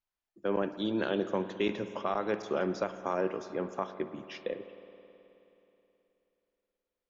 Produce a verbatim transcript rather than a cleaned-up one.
Wenn man Ihnen eine konkrete Frage zu einem Sachverhalt aus Ihrem Fachgebiet stellt.